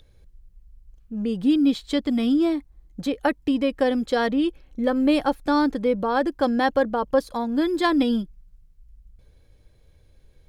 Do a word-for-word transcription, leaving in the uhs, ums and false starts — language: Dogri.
मिगी निश्चत नेईं ऐ जे हट्टी दे कर्मचारी लम्मे हफ्तांत दे बाद कम्मै पर बापस औङन जां नेईं।